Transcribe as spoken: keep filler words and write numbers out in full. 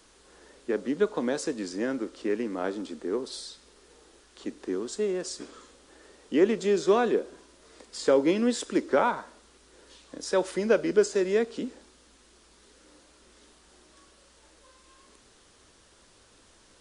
E a Bíblia começa dizendo que ele é a imagem de Deus, que Deus é esse. E ele diz, olha, se alguém não explicar, esse é o fim da Bíblia, seria aqui.